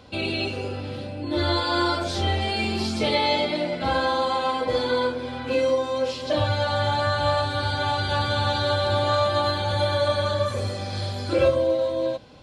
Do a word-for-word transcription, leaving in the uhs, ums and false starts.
Na przyjście Pana już czas.